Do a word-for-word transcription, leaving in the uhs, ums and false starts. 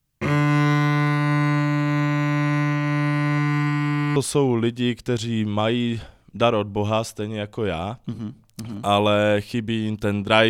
To jsou lidi, kteří mají dar od Boha, stejně jako já, mm-hmm. ale chybí jim ten drive,